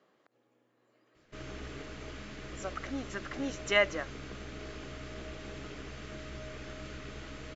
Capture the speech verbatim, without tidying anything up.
заткнись заткнись дядя